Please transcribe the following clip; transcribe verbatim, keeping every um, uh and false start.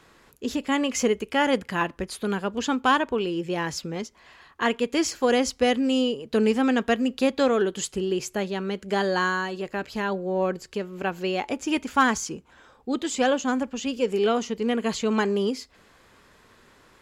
Είχε κάνει εξαιρετικά red carpets, τον αγαπούσαν πάρα πολύ οι διάσημες. Αρκετές φορές παίρνει, τον είδαμε να παίρνει και το ρόλο του στιλίστα για Met Gala, για κάποια awards και βραβεία, έτσι για τη φάση. Ούτως ή άλλως ο άνθρωπος είχε δηλώσει ότι είναι εργασιομανής